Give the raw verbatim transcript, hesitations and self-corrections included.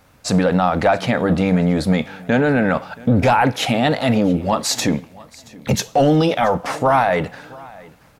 To be like, nah, God can't redeem and use me. No, no, no, no. God can, and he wants to. It's only our pride